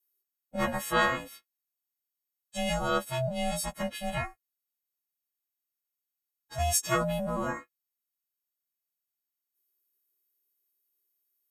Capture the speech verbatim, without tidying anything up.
Number five. Do you often use a computer? Please tell me more.